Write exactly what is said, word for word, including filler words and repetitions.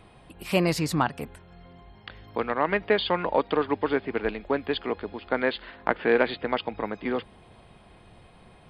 Genesis Market? Pues normalmente son otros grupos de ciberdelincuentes que lo que buscan es acceder a sistemas comprometidos